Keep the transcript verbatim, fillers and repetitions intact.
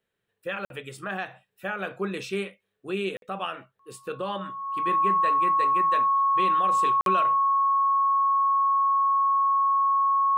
فعلا في جسمها فعلا كل شيء. وطبعا اصطدام كبير جدا جدا جدا بين مارسيل كولر